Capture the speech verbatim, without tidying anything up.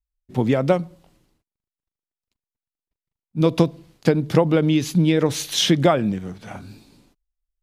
powiada, no to ten problem jest nierozstrzygalny, prawda?